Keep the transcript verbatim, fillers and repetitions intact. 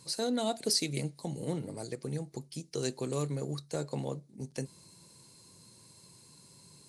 O sea, no, pero sí bien común, nomás le ponía un poquito de color, me gusta como intentar